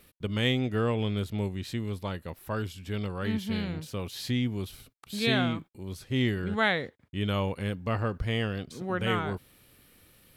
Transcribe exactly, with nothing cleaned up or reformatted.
the main girl in this movie, she was like a first generation, mm-hmm. so she was she yeah. was here, right? You know, and but her parents were they not. were